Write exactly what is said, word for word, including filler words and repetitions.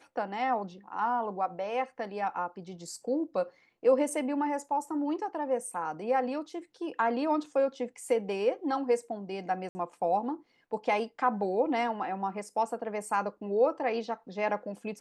né, ao diálogo, aberta ali a, a pedir desculpa, eu recebi uma resposta muito atravessada. E ali eu tive que, ali onde foi eu tive que ceder, não responder da mesma forma, porque aí acabou, né? Uma, é uma resposta atravessada com outra, aí já gera conflitos